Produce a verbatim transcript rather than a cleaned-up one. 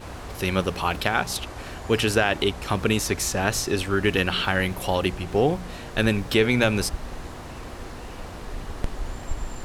theme of the podcast, which is that a company's success is rooted in hiring quality people and then giving them this